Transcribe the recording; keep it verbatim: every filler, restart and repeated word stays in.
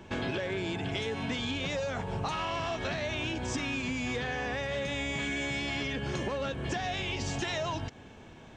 Late in the year of eighty-eight, well, a day still